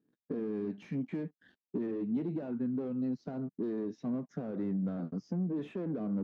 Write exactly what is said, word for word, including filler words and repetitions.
Eee, çünkü, eee, yeri geldiğinde örneğin sen, eee, sanat tarihindensin ve şöyle anlatı